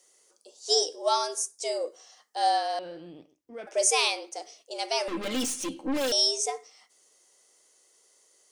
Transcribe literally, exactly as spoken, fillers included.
he wants to um, represent in a very realistic ways